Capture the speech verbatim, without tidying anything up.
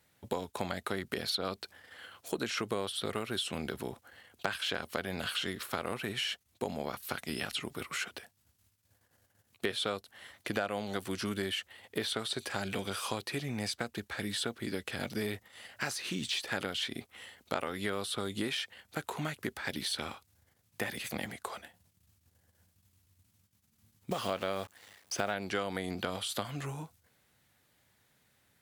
با کمک‌های بهزاد خودش رو به آستارا رسونده و بخش اول نقشه فرارش با موفقیت روبرو شده. بهزاد که در عمق وجودش احساس تعلق خاطری نسبت به پریسا پیدا کرده، از هیچ تلاشی برای آسایش و کمک به پریسا دریغ نمی‌کنه. و حالا سرانجام این داستان رو